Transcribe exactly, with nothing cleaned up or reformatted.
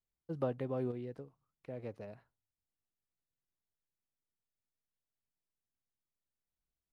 बस birthday boy वही है तो क्या कहता है।